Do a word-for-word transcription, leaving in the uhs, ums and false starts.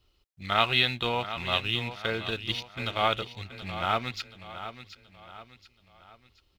Mariendorf, Marienfelde, Lichtenrade und Namens